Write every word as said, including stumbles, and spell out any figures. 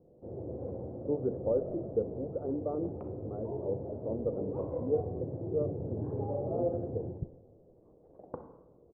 So wird häufig der Bugeinband, meist aus besonderem Papier, extra hergestellt.